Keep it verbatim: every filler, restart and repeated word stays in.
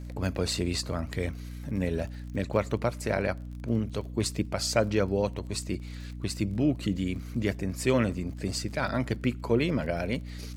come poi si è visto anche nel, nel quarto parziale, appunto questi passaggi a vuoto, questi, questi buchi di, di attenzione, di intensità, anche piccoli magari,